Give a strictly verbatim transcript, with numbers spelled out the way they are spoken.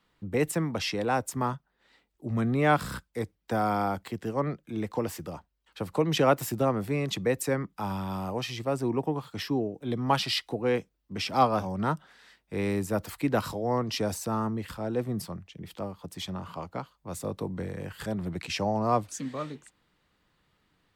בעצם בשאלה עצמה, הוא מניח את הקריטריון לכל הסדרה. עכשיו, כל מי שראה את הסדרה מבין שבעצם הראש הישיבה הזה הוא לא כל כך קשור למה שקורה בשאר העונה, זה התפקיד האחרון שעשה מיכה לוינסון, שנפטר חצי שנה אחר כך, ועשה אותו בחן ובכישרון רב. סימבוליק.